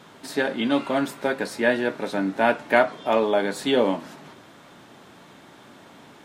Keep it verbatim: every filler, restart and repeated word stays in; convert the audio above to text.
i no consta que s'hi haja presentat cap al·legació.